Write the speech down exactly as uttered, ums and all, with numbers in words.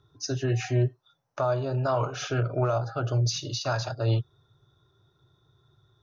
自治区巴彦淖尔是乌拉特中旗下辖的一。